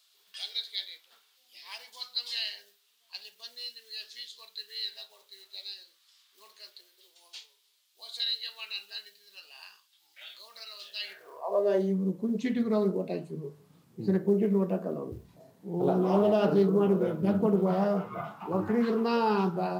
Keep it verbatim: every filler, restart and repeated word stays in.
Congress candidate ಯಾರಿಗೆ ಗೊತ್ತು ನಮಗೆ ಅಲ್ಲಿ ಬನ್ನಿ ನಿಮಗೆ ಫೀಸ್ ಕೊಡ್ತೀವಿ ಎಲ್ಲ ಕೊಡ್ತೀವಿ ಚೆನ್ನಾಗಿ ನೋಡ್ಕೊಂತೀವಿ ಅಂದ್ರೆ ಹೋಸರ್ ಹಿಂಗೆ ಮಾಡಿ ಅಂದ ನಿಂತಿದ್ರಲ್ಲ ಗೌಡರ ಒಂದಾಗಿದ್ರು ಅವಾಗ ಇವರು ಕುಂಚಿಟಿಗರು ಅವ್ರಿಗೆ ಓಟ್ ಹಾಕಿದ್ರು ಈ ಸರಿ ಕುಂಚಿಟ್ಟು ಓಟ್ ಹಾಕಲ್ಲ ಅವರು ನಾವೆಲ್ಲ ಇದು ಮಾಡಿ ಬ್ಯಾಕ್ವರ್ಡ್ ಒಕ್ಕಲಿಗರನ್ನ